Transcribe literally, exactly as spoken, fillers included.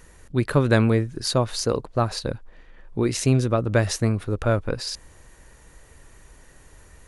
We cover them with soft silk plaster, which seems about the best thing for the purpose.